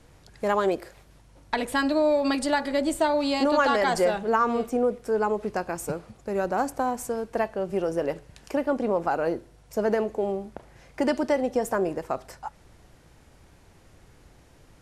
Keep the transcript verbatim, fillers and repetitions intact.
Era mai mic. Alexandru merge la grădii sau e nu tot mai acasă? Merge. L-am ținut, l-am oprit acasă perioada asta să treacă virozele. Cred că în primăvară, să vedem cum, cât de puternic e ăsta mic, de fapt.